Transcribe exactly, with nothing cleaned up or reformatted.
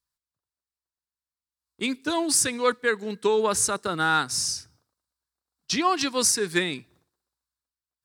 Então o Senhor perguntou a Satanás: de onde você vem?